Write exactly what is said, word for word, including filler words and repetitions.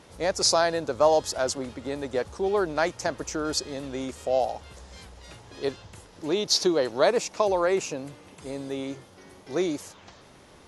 Anthocyanin develops as we begin to get cooler night temperatures in the fall. It leads to a reddish coloration in the leaf